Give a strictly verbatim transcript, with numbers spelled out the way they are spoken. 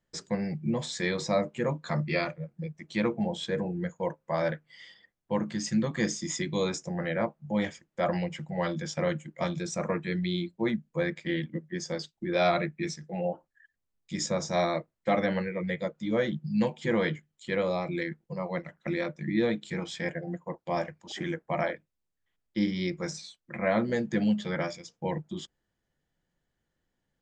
pues, con, no sé, o sea, quiero cambiar realmente, quiero como ser un mejor padre, porque siento que si sigo de esta manera voy a afectar mucho como al desarrollo, al desarrollo de mi hijo y puede que lo empiece a descuidar, empiece como quizás a actuar de manera negativa y no quiero ello, quiero darle una buena calidad de vida y quiero ser el mejor padre posible para él. Y pues realmente muchas gracias por tus